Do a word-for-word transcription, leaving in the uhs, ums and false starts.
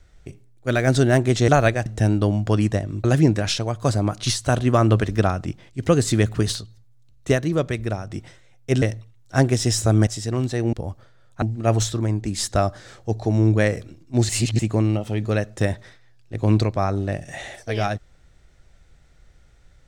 Quella canzone anche c'è la ragazza mettendo un po' di tempo, alla fine ti lascia qualcosa ma ci sta arrivando per gradi. Il progressive è questo, ti arriva per gradi e le, anche se sta a mezzi, se non sei un po' un bravo strumentista o comunque musicisti con, fra virgolette, le contropalle, sì. Ragazzi